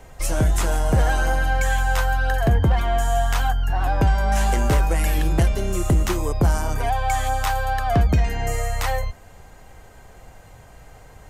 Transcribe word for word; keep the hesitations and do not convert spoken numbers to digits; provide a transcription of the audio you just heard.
Turn, turn. And there ain't nothing you can do about it.